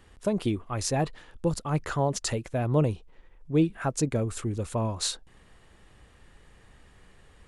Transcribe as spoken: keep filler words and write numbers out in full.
"Thank you," I said, "but I can't take their money." We had to go through the farce.